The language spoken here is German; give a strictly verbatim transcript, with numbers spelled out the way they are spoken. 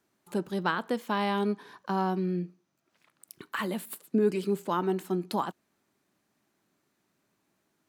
Für private Feiern ähm, alle f- möglichen Formen von Torten.